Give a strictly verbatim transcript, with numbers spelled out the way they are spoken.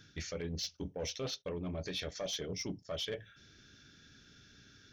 diferents propostes per una mateixa fase o subfase